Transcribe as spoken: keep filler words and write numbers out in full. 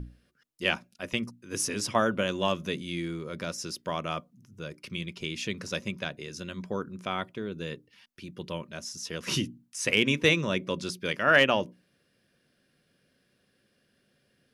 Yeah, I think this is hard, but I love that you, Augustus, brought up the communication, because I think that is an important factor that people don't necessarily say anything. Like they'll just be like, all right, I'll